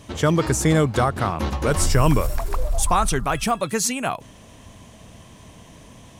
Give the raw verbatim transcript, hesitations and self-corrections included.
Chumba Casino dot com. Let's chumba. Sponsored by Chumba Casino.